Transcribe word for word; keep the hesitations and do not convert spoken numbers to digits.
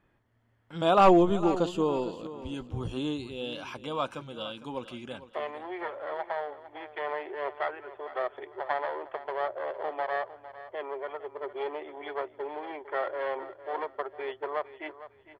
meelaha webigu ka soo biyo buuxiyay xagee baa kamid ah gobolka Hiiraan webiga waxa biyo keenay saacadii soo dhaafay waxaana inta badan oo mara in magaalada Beledweyne iyo waliba degmooyinka oo la bartay jalafsi